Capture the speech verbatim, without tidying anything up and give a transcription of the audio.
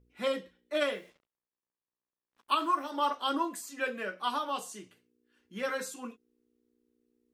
հետ է, անոր համար անոնք սիրելներ, ահավասիկ, երեսուն